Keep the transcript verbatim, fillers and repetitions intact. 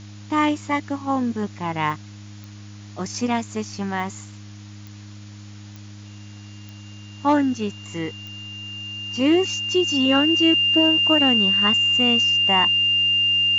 対策本部からお知らせします。本日じゅうしちじよんじゅっぷん頃に発生した